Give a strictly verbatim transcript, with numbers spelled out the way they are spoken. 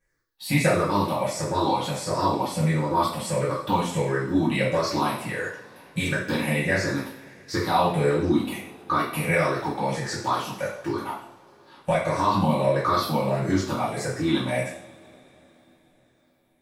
Sisällä valtavassa valoisassa aulassa minua vastassa olivat Toy Story Woody ja Buzz Lightyear, ihmeperheen jäsenet sekä autojen luike, kaikki reaalikokoisiksi paisutettuina. Vaikka hahmoilla oli kasvoillaan ystävälliset ilmeet,